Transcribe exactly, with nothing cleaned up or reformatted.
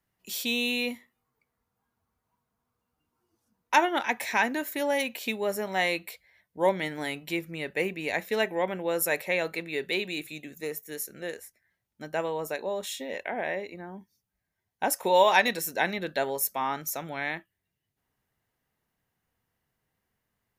he I don't know, I kind of feel like he wasn't like Roman, like, give me a baby. I feel like Roman was like, hey, I'll give you a baby if you do this, this, and this. And the devil was like, well, shit, all right, you know, that's cool. I need to, I need a devil spawn somewhere.